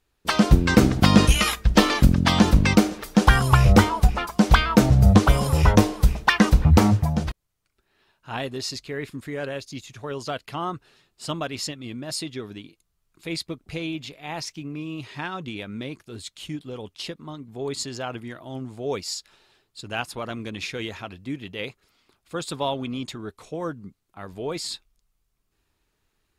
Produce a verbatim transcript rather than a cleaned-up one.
Hi, this is Kerry from free audacity tutorials dot com. Somebody sent me a message over the Facebook page asking me, how do you make those cute little chipmunk voices out of your own voice? So that's what I'm going to show you how to do today. First of all, we need to record our voice.